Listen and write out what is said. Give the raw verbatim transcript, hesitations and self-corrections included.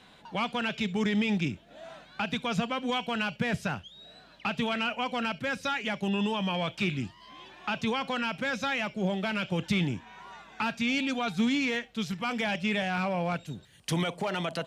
wako na kiburi mingi, ati kwa sababu wako na pesa, ati wana, wako na pesa ya kununua mawakili, ati wako na pesa ya kuhongana kotini, ati ili wazuie tusipange ajira ya hawa watu. Tumekuwa na matatizo.